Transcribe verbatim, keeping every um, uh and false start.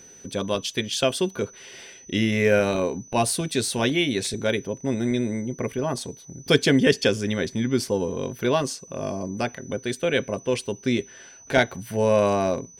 У тебя двадцать четыре часа в сутках, и по сути своей, если говорить, вот, ну, не, не про фриланс, вот, то, чем я сейчас занимаюсь, не люблю слово фриланс, да, как бы это история про то, что ты как в